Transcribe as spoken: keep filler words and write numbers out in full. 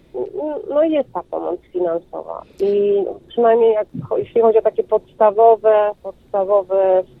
no jest ta pomoc finansowa i przynajmniej jak, jeśli chodzi o takie podstawowe, podstawowe